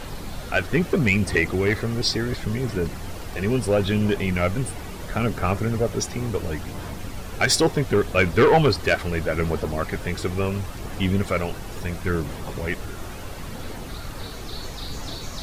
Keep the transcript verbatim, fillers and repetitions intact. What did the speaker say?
I think the main takeaway from this series for me is that Anyone's Legend, you know, I've been kind of confident about this team, but like, I still think they're like they're almost definitely better than what the market thinks of them, even if I don't think they're quite